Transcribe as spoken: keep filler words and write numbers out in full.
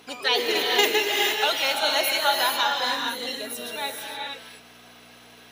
Okay, so let's see how that happens. Get subscribed.